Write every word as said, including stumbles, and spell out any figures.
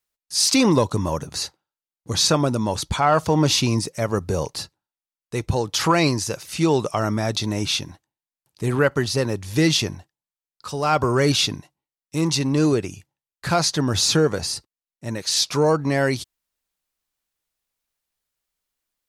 Steam locomotives were some of the most powerful machines ever built. They pulled trains that fueled our imagination. They represented vision, collaboration, ingenuity, customer service, and extraordinary